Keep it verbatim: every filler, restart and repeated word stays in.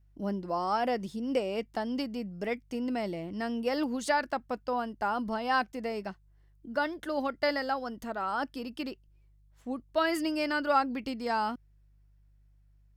ಒಂದ್ ವಾರದ್ ಹಿಂದೆ ತಂದಿದ್ದಿದ್ ಬ್ರೆಡ್ ತಿಂದ್ಮೇಲೆ ನಂಗೆಲ್ಲ್ ಹುಷಾರ್ ತಪ್ಪತ್ತೋ ಅಂತ ಭಯ ಆಗ್ತಿದೆ ಈಗ. ಗಂಟ್ಲು, ಹೊಟ್ಟೆಲೆಲ್ಲ ಒಂಥರ ಕಿರಿಕಿರಿ. ಫುಡ್ ಪಾಯ್ಸನಿಂಗ್ ಏನಾದ್ರೂ ಆಗ್ಬಿಟಿದ್ಯಾ?